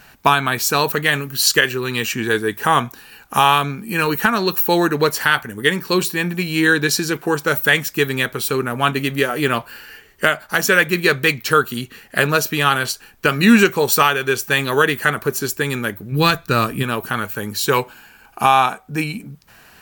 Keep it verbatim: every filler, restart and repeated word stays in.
by myself. Again, scheduling issues as they come. Um, you know, we kind of look forward to what's happening. We're getting close to the end of the year. This is, of course, the Thanksgiving episode, and I wanted to give you, you know, uh, I said I'd give you a big turkey, and let's be honest, the musical side of this thing already kind of puts this thing in like, what the, you know, kind of thing. So uh, the